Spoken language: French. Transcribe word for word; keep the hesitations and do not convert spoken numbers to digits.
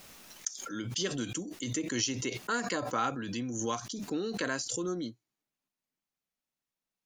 Le pire de tout était que j'étais incapable d'émouvoir quiconque à l'astronomie.